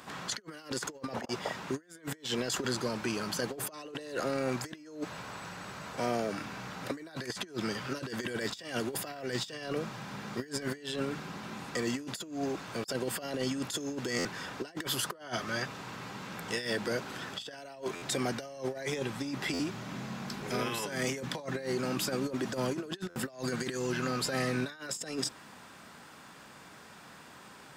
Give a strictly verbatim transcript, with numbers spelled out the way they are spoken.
Screaming underscore might be Risen Vision. That's what it's gonna be. I'm saying go follow that um video. Um, I mean not that. Excuse me, not that video. That channel. Go follow that channel, Risen Vision, and the YouTube. I'm saying go find that YouTube and like and subscribe, man. Yeah, bro. Shout out to my dog right here, the V P. You know what I'm saying? He a part of that, you know what I'm saying? We're gonna be doing, you know, just vlogging videos, you know what I'm saying? Nine Saints